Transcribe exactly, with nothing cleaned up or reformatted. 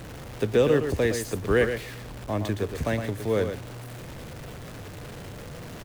The builder placed the brick onto the plank of wood.